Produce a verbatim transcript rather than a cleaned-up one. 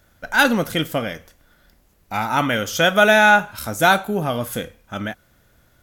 ואז הוא מתחיל לפרט. העם היושב עליה, החזק הוא הרפה.